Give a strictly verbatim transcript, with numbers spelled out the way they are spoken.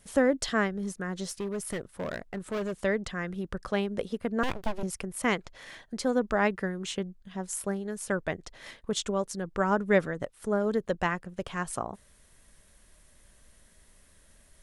third time his majesty was sent for, and for the third time he proclaimed that he could not give his consent until the bridegroom should have slain a serpent, which dwelt in a broad river that flowed at the back of the castle.